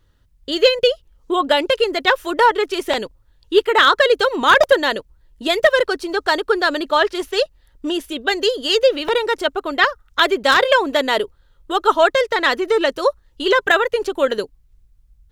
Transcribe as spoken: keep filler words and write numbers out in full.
ఇదేంటి, ఓ గంట కిందట ఫుడ్ ఆర్డర్ చేసాను, ఇక్కడ ఆకలితో మాడుతున్నాను. ఎంతవరకొచ్చిందో కనుక్కుందామని కాల్ చేస్తే, మీ సిబ్బంది ఏదీ వివరంగా చెప్పకుండా అది దారిలో ఉందన్నారు. ఒక హోటల్ తన అతిథులతో ఇలా ప్రవర్తించకూడదు.